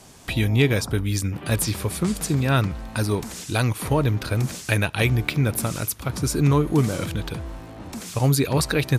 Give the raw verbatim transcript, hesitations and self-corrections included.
Pioniergeist bewiesen, als sie vor fünfzehn Jahren, also lang vor dem Trend, eine eigene Kinderzahnarztpraxis in Neu-Ulm eröffnete. Warum sie ausgerechnet